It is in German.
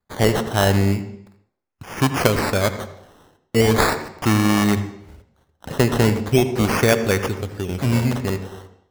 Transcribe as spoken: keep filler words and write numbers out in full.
auf einem Feature-Set ist die Funktionalität, die SharePlay zur Verfügung steht. Mhm.